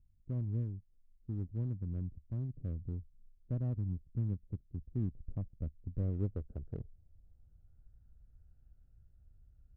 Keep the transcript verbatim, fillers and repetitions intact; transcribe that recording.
John Rose, who was one of the men to find caribou, set out in the spring of sixty-three to prospect the Bear River country.